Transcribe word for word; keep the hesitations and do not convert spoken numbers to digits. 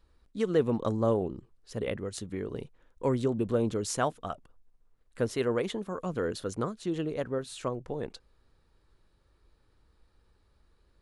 "You leave him alone," said Edward severely, "or you'll be blowing yourself up." Consideration for others was not usually Edward's strong point.